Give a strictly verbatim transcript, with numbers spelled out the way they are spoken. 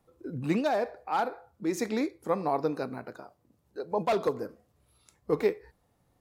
Lingayat are basically from northern Karnataka, bulk of them. Okay.